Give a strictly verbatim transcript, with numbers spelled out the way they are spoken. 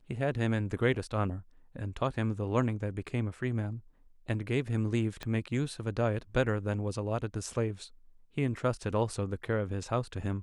He had him in the greatest honor, and taught him the learning that became a free man, and gave him leave to make use of a diet better than was allotted to slaves. He entrusted also the care of his house to him,